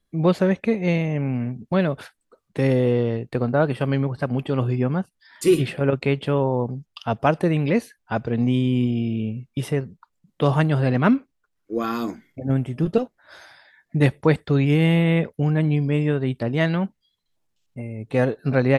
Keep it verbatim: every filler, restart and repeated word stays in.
Vos sabés que, em, bueno, te, te contaba que yo a mí me gustan mucho los idiomas y Sí, yo lo que he hecho, aparte de inglés, aprendí, hice dos años de alemán wow. en un instituto, después estudié un año y medio de italiano, eh, que en realidad